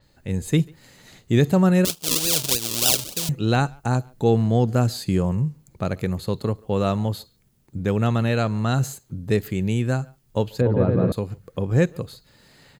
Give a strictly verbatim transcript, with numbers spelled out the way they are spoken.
en sí. Y de esta manera puede regularse la acomodación para que nosotros podamos de una manera más definida observar los objetos.